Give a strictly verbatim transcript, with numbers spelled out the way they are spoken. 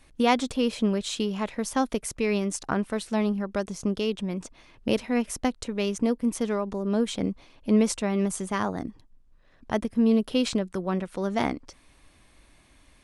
The agitation which she had herself experienced on first learning her brother's engagement made her expect to raise no considerable emotion in Mister and Missus Allen by the communication of the wonderful event.